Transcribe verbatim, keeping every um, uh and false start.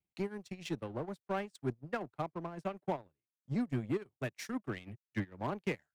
Guarantees you the lowest price with no compromise on quality. You do you. Let TruGreen do your lawn care.